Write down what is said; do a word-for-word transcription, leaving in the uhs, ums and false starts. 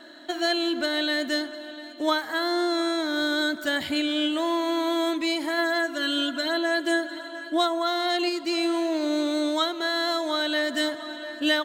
هذا البلد وأنت حل بهذا البلد ووالد